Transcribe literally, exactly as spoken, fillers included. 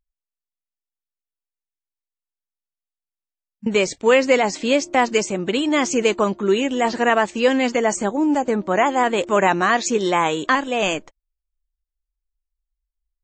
Después de las fiestas decembrinas y de concluir las grabaciones de la segunda temporada de Por amar sin lie, Arlette